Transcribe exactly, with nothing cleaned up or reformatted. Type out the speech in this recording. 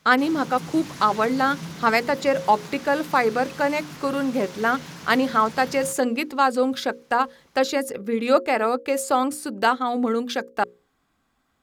आनी म्हाका खूब आवडलां हांवें ताचेर ऑप्टिकल फायबर कनेक्ट करून घेतलां आनी हांव ताचेर संगीत वाजोवंक शकता तशेंच व्हिडियो कॅरोके सोंग्स सुद्दां हांव म्हणूंक शकता